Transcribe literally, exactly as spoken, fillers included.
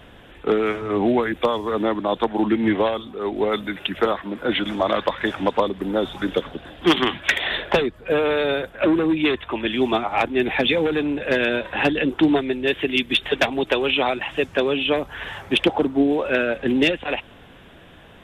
هو اطار انا بنعتبره للنضال وللكفاح من اجل معناها تحقيق مطالب الناس اللي انتخبت. طيب اولوياتكم اليوم عندنا الحاجه اولا، هل انتم من الناس اللي باش تدعموا توجه على حساب توجه باش تقربوا الناس على